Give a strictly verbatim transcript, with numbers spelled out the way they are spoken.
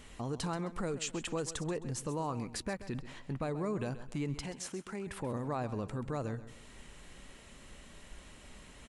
While the time approached which was to witness the long-expected, and by Rhoda the intensely prayed-for arrival of her brother.